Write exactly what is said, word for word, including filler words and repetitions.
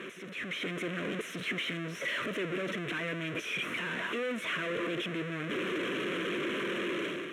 institutions and how institutions, what their built environment uh, is, how they can be more